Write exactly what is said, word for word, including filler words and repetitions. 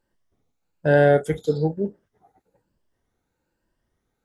آه فيكتور هوجو.